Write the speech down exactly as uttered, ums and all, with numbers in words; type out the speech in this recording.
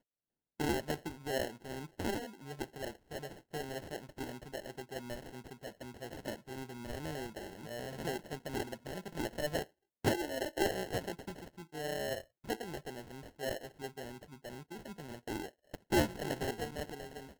Uh, this is the, the internet. You have to like set it, set it, set it, into the as a good message, into the, into the, into the, into the,